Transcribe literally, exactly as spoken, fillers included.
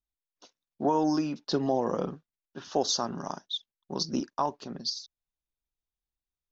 "We'll leave tomorrow, before sunrise," was the alchemist's